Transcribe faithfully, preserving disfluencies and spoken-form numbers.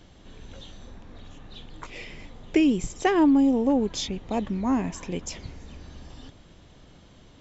ты самый лучший подмаслить